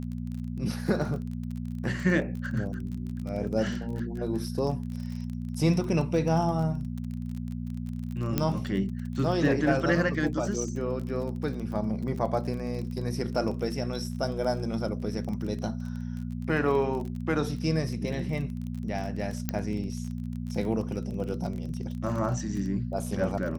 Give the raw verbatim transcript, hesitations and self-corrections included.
No, la verdad no, no me gustó. Siento que no pegaba. No, no, ok. ¿Tú no, y la, tienes pareja en aquel entonces? Yo, yo, yo, pues mi, fam- mi papá tiene, tiene cierta alopecia, no es tan grande, no es alopecia completa, pero, pero sí tiene, sí tiene el gen. Ya, ya es casi seguro que lo tengo yo también, ¿cierto? Ajá, sí, sí, sí. Claro, claro.